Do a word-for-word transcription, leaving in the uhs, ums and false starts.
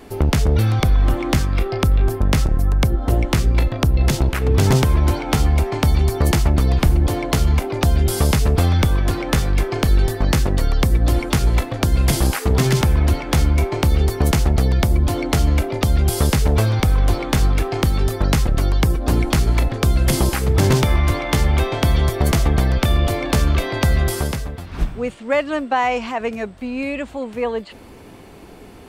With Redland Bay having a beautiful village